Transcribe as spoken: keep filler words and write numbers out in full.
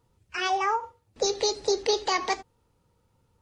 Halo, tipit-tipit dapat